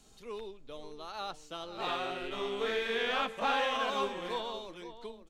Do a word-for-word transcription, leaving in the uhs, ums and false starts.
True dans la salle, alloué à faire encore une coupe.